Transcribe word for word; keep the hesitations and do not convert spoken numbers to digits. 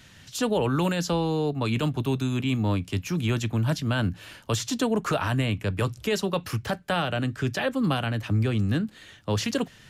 실질적으로 언론에서 뭐 이런 보도들이 뭐 이렇게 쭉 이어지곤 하지만 어 실질적으로 그 안에 그러니까 몇 개소가 불탔다라는 그 짧은 말 안에 담겨 있는 어 실제로